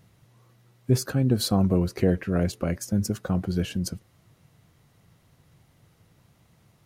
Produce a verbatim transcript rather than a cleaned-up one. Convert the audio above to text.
This kind of samba was characterized by extensive compositions of